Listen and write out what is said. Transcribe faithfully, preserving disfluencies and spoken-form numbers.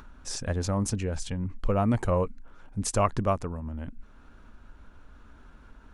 at his own suggestion, put on the coat, and stalked about the room in it.